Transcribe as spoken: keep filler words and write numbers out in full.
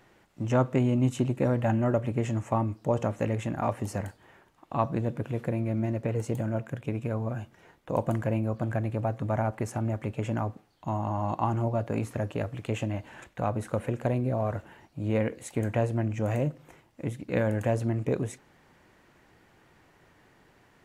Job पे ये नीचे लिखा हुआ download application form post of the election officer, आप इधर पे क्लिक करेंगे। मैंने पहले से डाउनलोड करके रखा हुआ है, तो ओपन करेंगे। ओपन करने के बाद दोबारा आपके सामने एप्लीकेशन ऑन होगा, तो इस तरह की एप्लीकेशन है, तो आप इसको फिल करेंगे और ये इसकी एडवर्टाइजमेंट जो है, इस एडवर्टाइजमेंट पे उस